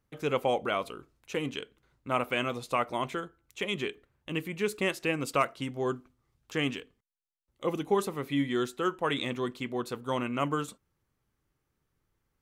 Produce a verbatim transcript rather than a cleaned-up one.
the default browser? Change it. Not a fan of the stock launcher? Change it. And if you just can't stand the stock keyboard, change it. Over the course of a few years, third-party Android keyboards have grown in numbers,